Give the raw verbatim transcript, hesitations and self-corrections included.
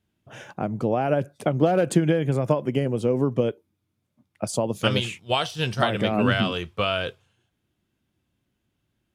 I'm glad I I'm glad I tuned in because I thought the game was over, but I saw the finish. I mean, Washington tried My to God. make a rally, but